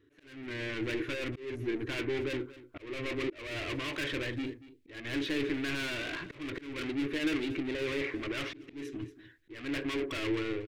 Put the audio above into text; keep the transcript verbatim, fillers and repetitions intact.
مثلا زي فاير بيز بتاع جوجل او لافابول او مواقع شبه دي، يعني هل شايف انها هتاخد مكان المبرمجين فعلا؟ ويمكن نلاقي واحد ما بيعرفش يكتب اسمه يعمل لك موقع و